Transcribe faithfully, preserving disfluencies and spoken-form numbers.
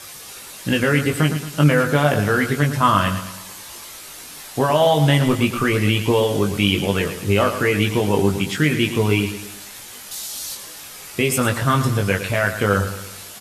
in a very different America at a very different time, where all men would be created equal, would be, well, they, they are created equal, but would be treated equally based on the content of their character,